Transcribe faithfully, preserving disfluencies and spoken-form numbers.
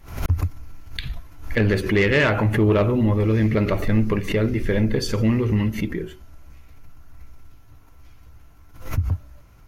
El despliegue ha configurado un modelo de implantación policial diferente según los municipios.